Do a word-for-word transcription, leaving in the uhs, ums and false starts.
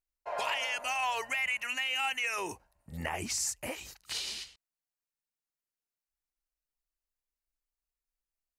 I am all ready to lay on you. Nice H.